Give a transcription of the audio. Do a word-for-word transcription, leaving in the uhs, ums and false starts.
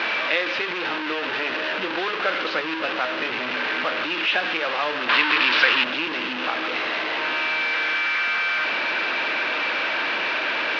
ऐसे भी हम लोग हैं जो बोलकर तो सही बताते हैं पर दीक्षा के अभाव में जिंदगी सही जी नहीं पाते हैं।